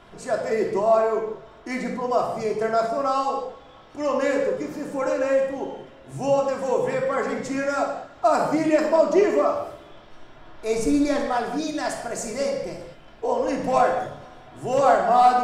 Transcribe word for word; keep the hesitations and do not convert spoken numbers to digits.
tinha território e diplomacia internacional. Prometo que, se for eleito, vou devolver para a Argentina as Ilhas Maldivas. As Ilhas Malvinas, presidente. Bom, não importa. Vou armado